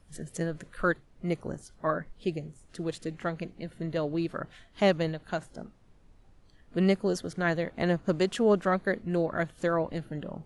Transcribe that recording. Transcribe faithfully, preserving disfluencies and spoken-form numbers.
instead of the curt Nicholas or Higgins to which the drunken infidel Weaver had been accustomed. But Nicholas was neither an habitual drunkard nor a thorough infidel.